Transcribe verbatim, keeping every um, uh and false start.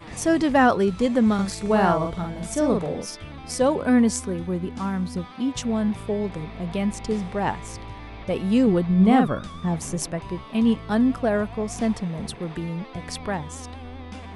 So devoutly did the monks dwell upon the syllables, so earnestly were the arms of each one folded against his breast, that you would never have suspected any unclerical sentiments were being expressed.